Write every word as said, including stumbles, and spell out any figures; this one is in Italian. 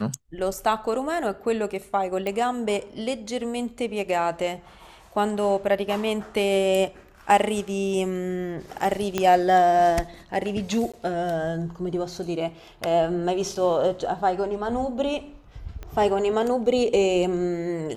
Lo stacco rumeno è quello che fai con le gambe leggermente piegate, quando praticamente arrivi, mm, arrivi al, arrivi giù, eh, come ti posso dire, eh, hai visto, eh, cioè, fai con i manubri, fai con i manubri e mm,